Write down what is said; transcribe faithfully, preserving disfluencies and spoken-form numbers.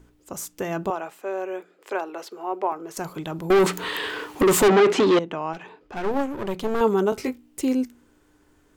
Fast det är bara för föräldrar som har barn med särskilda behov. Och då får man ju tio dagar per år. Och det kan man använda till, till